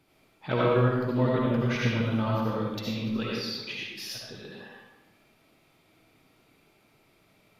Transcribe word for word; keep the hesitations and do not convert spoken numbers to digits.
However, Glamorgan approached him with an offer of obtaining place, which he accepted.